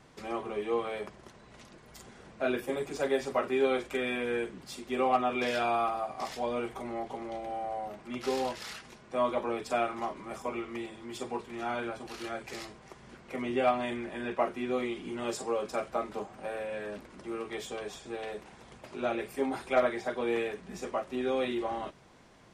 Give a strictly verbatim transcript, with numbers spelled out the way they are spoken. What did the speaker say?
Primero, creo yo, eh, las lecciones que saqué de ese partido es que si quiero ganarle a, a jugadores como, como Nico, tengo que aprovechar más, mejor mi, mis oportunidades, las oportunidades que, que me llegan en, en el partido y, y no desaprovechar tanto. Eh, yo creo que eso es eh, la lección más clara que saco de, de ese partido y vamos.